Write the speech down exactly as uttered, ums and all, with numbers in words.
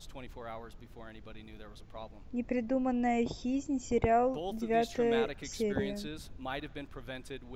Непридуманная хизнь, сериал, девятая серия.